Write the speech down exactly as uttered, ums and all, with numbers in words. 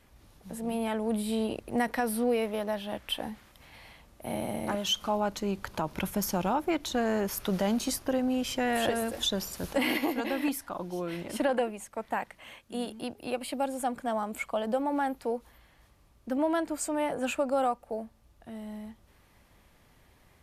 zmienia ludzi, nakazuje wiele rzeczy. Ale szkoła, czyli kto? Profesorowie czy studenci, z którymi się... Wszyscy. Wszyscy. To środowisko ogólnie. Środowisko, tak. I, i, I ja się bardzo zamknęłam w szkole. Do momentu, do momentu w sumie zeszłego roku.